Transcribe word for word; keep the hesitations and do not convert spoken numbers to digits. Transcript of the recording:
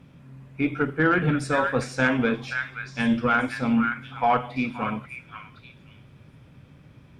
He prepared himself a sandwich and drank some hot tea from